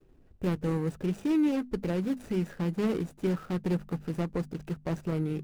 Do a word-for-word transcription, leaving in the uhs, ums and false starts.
пятого воскресения, по традиции, исходя из тех отрывков из апостольских посланий